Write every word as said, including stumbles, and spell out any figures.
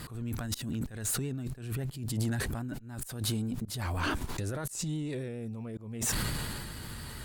naukowymi pan się interesuje, no i też w jakich dziedzinach pan na co dzień działa? Z racji no, mojego miejsca